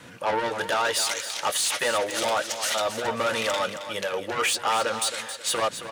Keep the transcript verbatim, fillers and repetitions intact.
I'll roll the dice. I've spent a lot uh, more money on, you know, worse items, so I